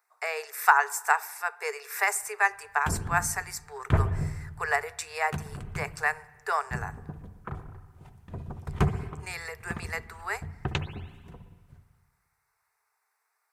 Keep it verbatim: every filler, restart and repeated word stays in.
È il Falstaff per il Festival di Pasqua a Salisburgo, con la regia di Declan Donnellan. Nel duemiladue